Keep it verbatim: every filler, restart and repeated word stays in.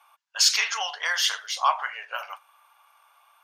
A scheduled air service operated out of